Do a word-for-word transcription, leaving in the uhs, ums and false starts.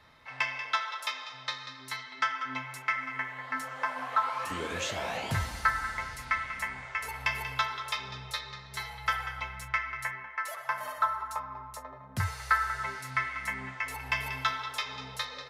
The other side.